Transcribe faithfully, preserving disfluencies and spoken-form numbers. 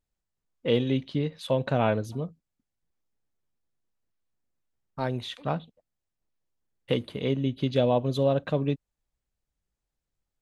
elli iki son kararınız mı? Hangi şıklar? Peki elli iki cevabınız olarak kabul ediyorum.